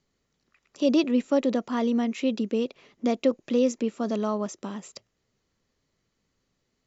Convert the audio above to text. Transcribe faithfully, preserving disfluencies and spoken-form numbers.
he did refer to the parliamentary debate that took place before the law was passed